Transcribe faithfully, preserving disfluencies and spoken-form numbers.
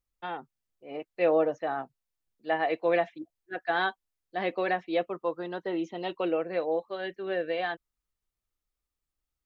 Ah, es peor, o sea, las ecografías acá, las ecografías por poco y no te dicen el color de ojo de tu bebé.